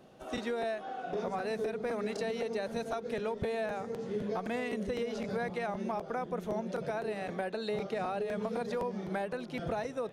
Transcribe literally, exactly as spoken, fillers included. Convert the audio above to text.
जो है हमारे सिर पे होनी चाहिए, जैसे सब खेलों पे है। हमें इनसे यही शिकवा है कि हम अपना परफॉर्म तो कर रहे हैं, मेडल लेके आ रहे हैं, मगर जो मेडल की प्राइज़ होती